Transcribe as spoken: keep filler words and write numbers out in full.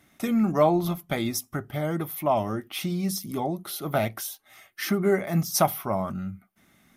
Thin rolls of paste prepared of flour, cheese, yolks of eggs, sugar and saffron.